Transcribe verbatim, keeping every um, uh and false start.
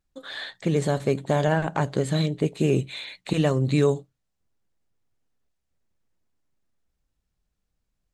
que les afectara a toda esa gente que, que la hundió.